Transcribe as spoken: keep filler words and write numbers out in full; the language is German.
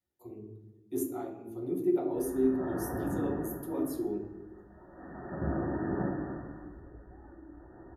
Ist ein vernünftiger Ausweg aus dieser Situation.